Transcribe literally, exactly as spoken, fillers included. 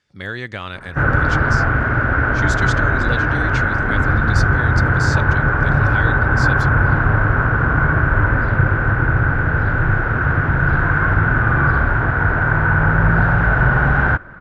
Mariagana and her patients. Schuster started Legendary Truth after the disappearance of a subject that he hired in the Simpson role.